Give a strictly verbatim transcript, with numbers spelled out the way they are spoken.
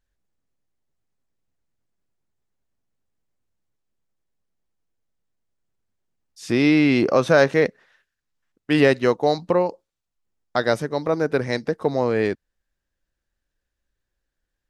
Sí, o sea, es que, pilla, yo compro, acá se compran detergentes como de